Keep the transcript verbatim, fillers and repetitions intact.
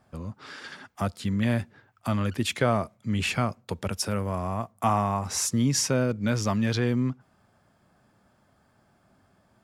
Jo? A tím je analytička Míša Topercerová a s ní se dnes zaměřím